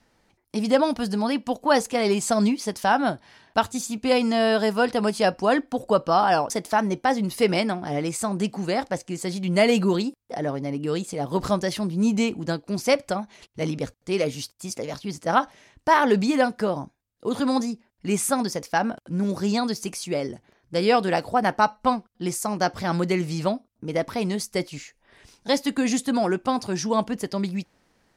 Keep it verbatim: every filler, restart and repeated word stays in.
Évidemment, on peut se demander pourquoi est-ce qu'elle a les seins nus, cette femme. Participer à une révolte à moitié à poil, pourquoi pas? Alors, cette femme n'est pas une fémène, hein. Elle a les seins découverts parce qu'il s'agit d'une allégorie. Alors, une allégorie, c'est la représentation d'une idée ou d'un concept, hein. La liberté, la justice, la vertu, et cetera, par le biais d'un corps. Autrement dit, les seins de cette femme n'ont rien de sexuel. D'ailleurs, Delacroix n'a pas peint les seins d'après un modèle vivant, mais d'après une statue. Reste que, justement, le peintre joue un peu de cette ambiguïté.